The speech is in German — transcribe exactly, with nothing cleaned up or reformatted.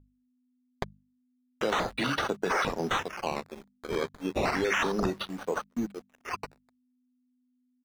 Das Bildverbesserungsverfahren reagiert hier definitiv auf Übel.